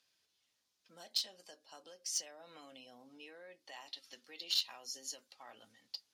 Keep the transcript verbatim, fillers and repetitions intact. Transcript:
Much of the public ceremonial mirrored that of the British Houses of Parliament.